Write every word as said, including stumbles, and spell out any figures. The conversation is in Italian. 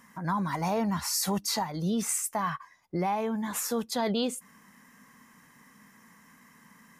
No, ma lei è una socialista, lei è una socialista.